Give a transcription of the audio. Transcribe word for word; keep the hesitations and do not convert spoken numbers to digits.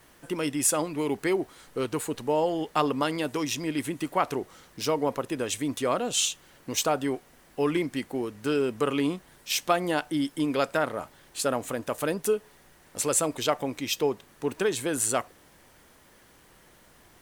Última edição do Europeu de Futebol Alemanha dois mil e vinte e quatro. Jogam a partir das vinte horas no Estádio Olímpico de Berlim. Espanha e Inglaterra estarão frente a frente. A seleção que já conquistou por três vezes a